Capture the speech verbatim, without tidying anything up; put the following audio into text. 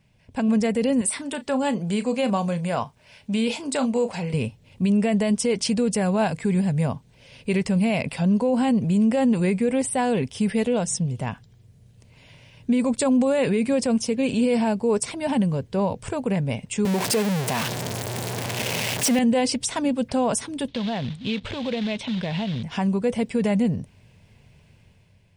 방문자들은 삼 주 동안 미국에 머물며 미 행정부 관리, 민간단체 지도자와 교류하며 이를 통해 견고한 민간 외교를 쌓을 기회를 얻습니다. 미국 정부의 외교 정책을 이해하고 참여하는 것도 프로그램의 주 목적입니다. 지난달 십삼 일부터 삼 주 동안 이 프로그램에 참가한 한국의 대표단은